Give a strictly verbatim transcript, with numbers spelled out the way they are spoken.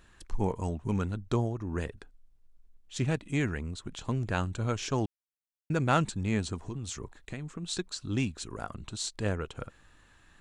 The poor old woman adored red. She had earrings which hung down to her shoulders, and the mountaineers of Hunsrück came from six leagues around to stare at her.